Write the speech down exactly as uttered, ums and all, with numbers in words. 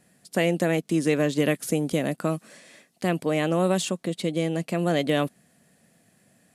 Szerintem egy tíz éves gyerek szintjének a tempóján olvasok, úgyhogy én nekem van egy olyan